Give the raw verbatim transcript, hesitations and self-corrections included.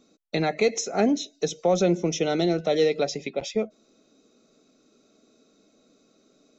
En aquests anys es posa en funcionament el taller de classificació.